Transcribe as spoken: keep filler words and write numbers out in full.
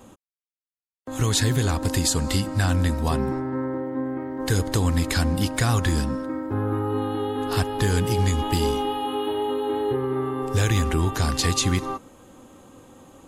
เราใช้เวลาปฏิสนธินานหนึ่งวันเติบโตในครรภ์อีกเก้าเดือนหัดเดินอีกหนึ่งปีและเรียนรู้การใช้ชีวิต